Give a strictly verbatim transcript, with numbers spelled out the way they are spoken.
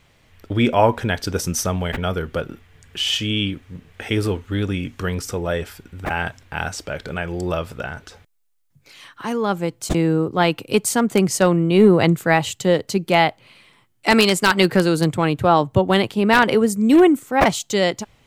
we all connect to this in some way or another, but she, Hazel, really brings to life that aspect, and I love that. I love it too. Like, it's something so new and fresh to to get. I mean, it's not new because it was in twenty twelve, but when it came out, it was new and fresh to, to